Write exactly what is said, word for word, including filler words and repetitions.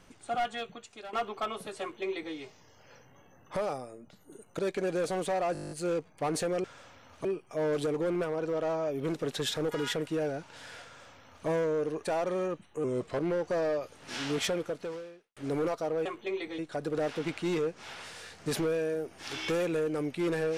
Sir आज कुछ किराना दुकानों से सैंपलिंग ली गई है। हाँ, क्रय के निर्देशानुसार आज पानसेमल और जलगोन में हमारे द्वारा विभिन्न प्रतिष्ठानों का निरीक्षण किया गया और चार फर्मों का निरीक्षण करते हुए नमूना कार्रवाई सैंपलिंग ली गई खाद्य पदार्थों की की है, जिसमें तेल है, नमकीन है,